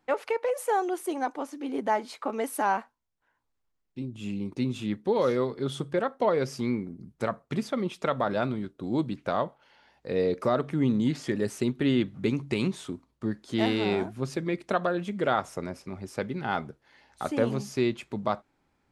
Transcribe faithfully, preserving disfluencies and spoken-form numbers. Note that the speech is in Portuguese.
Eu fiquei pensando, assim, na possibilidade de começar. Entendi, entendi. Pô, eu, eu super apoio, assim, tra- principalmente trabalhar no YouTube e tal. É claro que o início, ele é sempre bem tenso, porque Aham. você meio que trabalha de graça, né? Você não recebe nada. Até Sim. você, tipo,